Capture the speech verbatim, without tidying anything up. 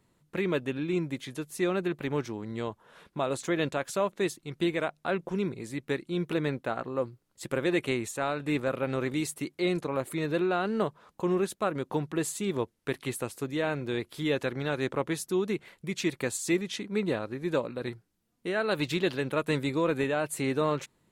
prima dell'indicizzazione del primo giugno, ma l'Australian Tax Office impiegherà alcuni mesi per implementarlo. Si prevede che i saldi verranno rivisti entro la fine dell'anno, con un risparmio complessivo per chi sta studiando e chi ha terminato i propri studi di circa sedici miliardi di dollari. E alla vigilia dell'entrata in vigore dei dazi di Donald Trump,